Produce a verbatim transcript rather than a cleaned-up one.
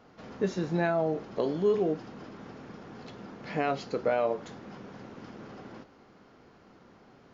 This is now a little past about